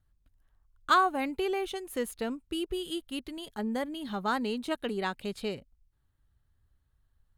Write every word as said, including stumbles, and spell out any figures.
આ ventilation system PPE કિટની અંદરની હવાને જકડી રાખે છે.